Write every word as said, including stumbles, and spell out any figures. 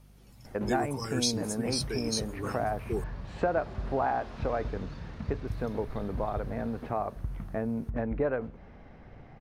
A nineteen and an eighteen inch crash, set up flat so I can hit the cymbal from the bottom and the top and, and get a